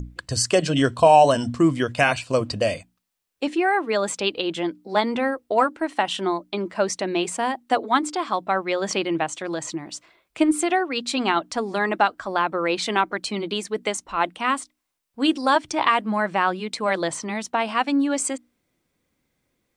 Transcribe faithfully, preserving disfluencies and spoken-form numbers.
to schedule your call and prove your cash flow today. If you're a real estate agent, lender, or professional in Costa Mesa that wants to help our real estate investor listeners, consider reaching out to learn about collaboration opportunities with this podcast. We'd love to add more value to our listeners by having you assist.